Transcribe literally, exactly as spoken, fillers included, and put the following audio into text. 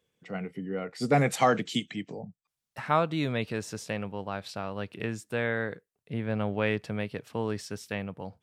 trying to figure out, because then it's hard to keep people. How do you make it a sustainable lifestyle? Like, is there even a way to make it fully sustainable?